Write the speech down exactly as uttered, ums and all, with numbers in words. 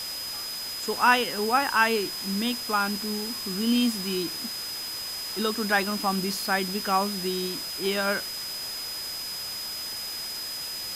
So I why I make plan to release the electrodragon from this side, because the air